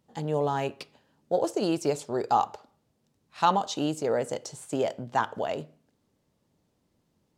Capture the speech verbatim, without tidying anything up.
and you're like, what was the easiest route up? How much easier is it to see it that way?